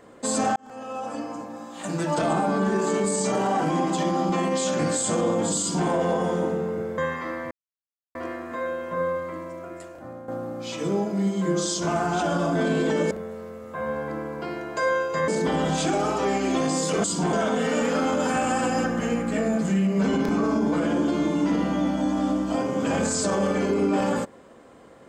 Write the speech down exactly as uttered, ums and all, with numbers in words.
And the darkness inside you makes you so small. Show me your smile. Show me your so small. You're happy, can't remember when. Unless all your life.